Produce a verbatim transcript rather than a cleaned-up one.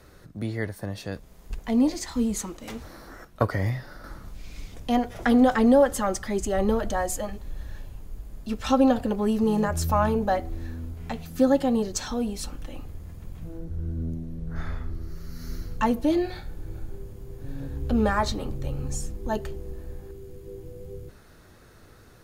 be here to finish it. I need to tell you something. Okay. And I know I know it sounds crazy, I know it does, and you're probably not gonna believe me, and that's fine, but I feel like I need to tell you something. I've been imagining things, like